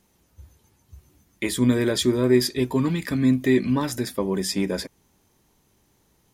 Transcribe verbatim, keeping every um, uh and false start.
Es una de las ciudades económicamente más desfavorecidas en el país.